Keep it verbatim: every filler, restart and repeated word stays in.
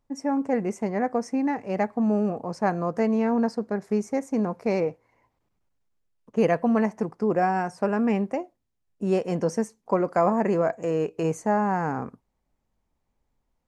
atención que el diseño de la cocina era como, o sea, no tenía una superficie, sino que, que era como la estructura solamente, y eh, entonces colocabas arriba eh, esa,